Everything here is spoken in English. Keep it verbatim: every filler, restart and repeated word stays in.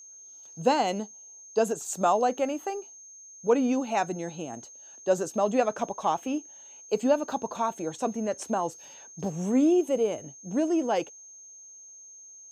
Then, does it smell like anything? What do you have in your hand? Does it smell? Do you have a cup of coffee? If you have a cup of coffee or something that smells, breathe it in. Really like